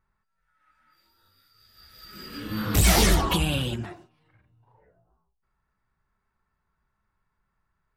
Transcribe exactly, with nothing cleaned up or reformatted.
Game.